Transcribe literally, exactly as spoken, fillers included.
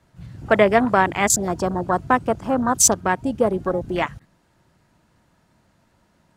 Pedagang B N S sengaja membuat paket hemat serba tiga ribu rupiah.